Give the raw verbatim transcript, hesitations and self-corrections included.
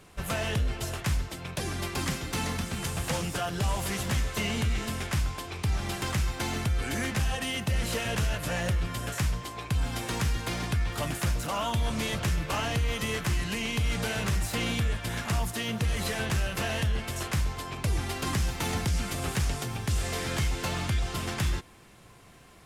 Welt. Und da lauf ich mit dir über die Dächer der Welt. Komm, vertrau mir, bin bei dir, wir lieben uns hier auf den Dächern der Welt.